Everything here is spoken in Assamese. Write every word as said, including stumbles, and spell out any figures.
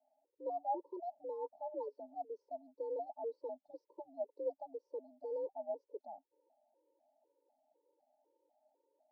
নগাঁওখনত নখন ৰাজহুৱা বিশ্ববিদ্যালয় আৰু ছয়ত্ৰিশখন ব্যক্তিগত বিশ্ববিদ্যালয় অৱস্থিত।